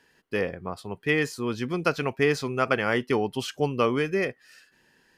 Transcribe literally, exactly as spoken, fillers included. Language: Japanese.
で、まあ、そのペースを自分たちのペースの中に相手を落とし込んだ上で、